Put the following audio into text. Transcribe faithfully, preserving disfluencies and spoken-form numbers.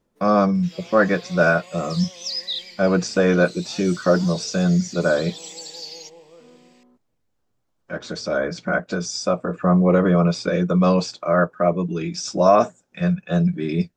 Um, before I get to that, um, I would say that the two cardinal sins that I exercise, practice, suffer from, whatever you want to say, the most are probably sloth and envy.